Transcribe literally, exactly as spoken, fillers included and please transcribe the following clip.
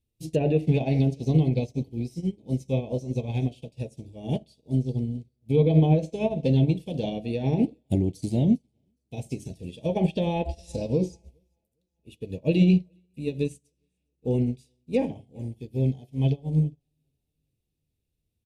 Da dürfen wir einen ganz besonderen Gast begrüßen, und zwar aus unserer Heimatstadt Herzogenrath, unseren Bürgermeister Benjamin Fadavian. Hallo zusammen. Basti ist natürlich auch am Start. Servus. Ich bin der Olli, wie ihr wisst. Und ja, und wir würden einfach mal darum